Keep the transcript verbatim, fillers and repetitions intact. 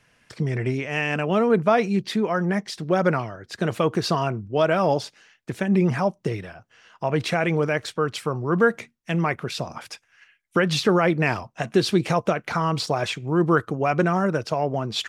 community, and I want to invite you to our next webinar. It's going to focus on what else? Defending health data. I'll be chatting with experts from Rubrik and Microsoft. Register right now at thisweekhealth dot com slash Rubrik webinar. That's all one stream.